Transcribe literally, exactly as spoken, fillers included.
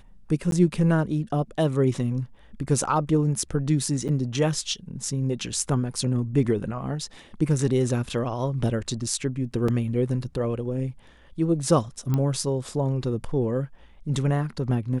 Because you cannot eat up everything, because opulence produces indigestion, seeing that your stomachs are no bigger than ours, because it is, after all, better to distribute the remainder than to throw it away, you exalt a morsel flung to the poor into an act of magnificence.